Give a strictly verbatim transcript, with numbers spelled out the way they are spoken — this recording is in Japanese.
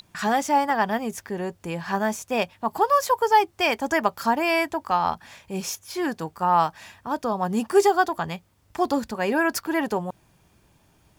話し合いながら何作るっていう話で、まあ、この食材って例えばカレーとか、えー、シチューとか、あとはまあ肉じゃがとかね、ポトフとかいろいろ作れると思う。